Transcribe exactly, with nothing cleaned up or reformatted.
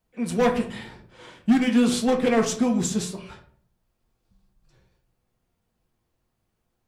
It's working. You need to just look at our school system.